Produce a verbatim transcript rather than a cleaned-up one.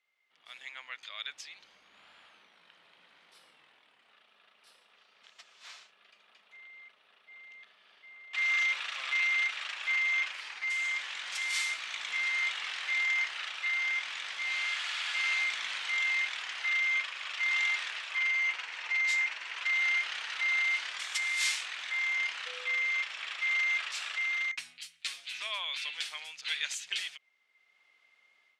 Anhänger mal gerade ziehen. So, somit haben wir unsere erste Lieferung.